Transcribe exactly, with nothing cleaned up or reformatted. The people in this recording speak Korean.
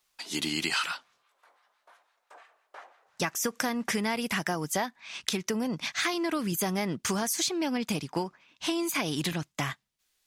이리이리 하라. 약속한 그날이 다가오자 길동은 하인으로 위장한 부하 수십 명을 데리고 해인사에 이르렀다.